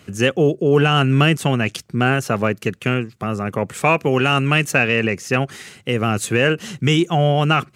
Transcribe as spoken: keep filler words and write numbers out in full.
Il disait au, au lendemain de son acquittement, ça va être quelqu'un, je pense, encore plus fort. Puis au lendemain de sa réélection éventuelle. Mais on en